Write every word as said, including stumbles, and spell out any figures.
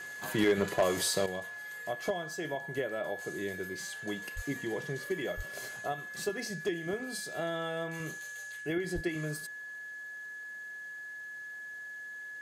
for you in the post, so uh, I'll try and see if I can get that off at the end of this week if you're watching this video. Um, so this is Demons. Um, there is a Demons